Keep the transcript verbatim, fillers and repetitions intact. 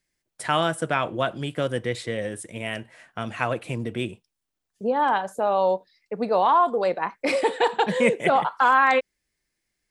Tell us about what Miko the Dish is and um, how it came to be. Yeah, so if we go all the way back, so I